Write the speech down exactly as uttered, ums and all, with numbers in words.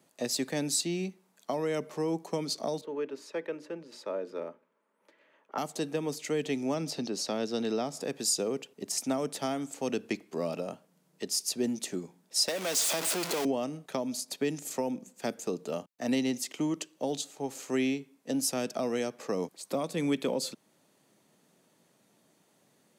As you can see, Aurea Pro comes also with a second synthesizer. After demonstrating one synthesizer in the last episode, it's now time for the big brother. It's Twin two. Same as FabFilter one comes Twin from FabFilter, and it includes also for free inside Aurea Pro. Starting with the oscillator.